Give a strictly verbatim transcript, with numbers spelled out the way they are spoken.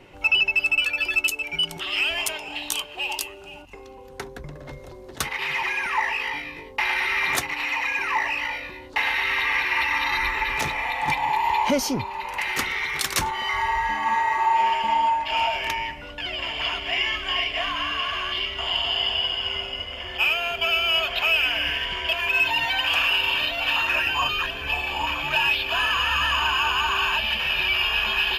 해신.